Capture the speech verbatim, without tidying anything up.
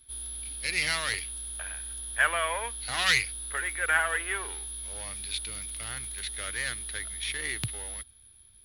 Eddie, how are you? Uh, hello? How are you? Pretty good, how are you? Oh, I'm just doing fine. Just got in, taking a shave before I went.